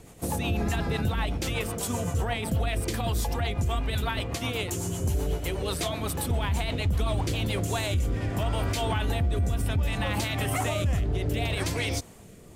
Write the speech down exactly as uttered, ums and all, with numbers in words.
See nothing like this. Two braids, West Coast, straight bumping like this. It was almost two, I had to go anyway. But before I left, it was something I had to say. Your daddy rich.